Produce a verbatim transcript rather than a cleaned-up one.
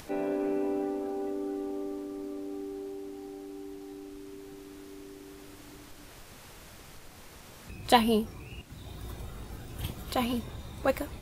Jaheim. Jaheim, wake up.